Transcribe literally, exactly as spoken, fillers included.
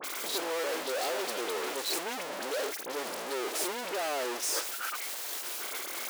So, uh, I like the, the, three, the, the three guys